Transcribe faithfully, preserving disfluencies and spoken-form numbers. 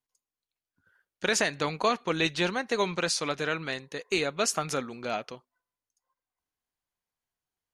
Presenta un corpo leggermente compresso lateralmente e abbastanza allungato.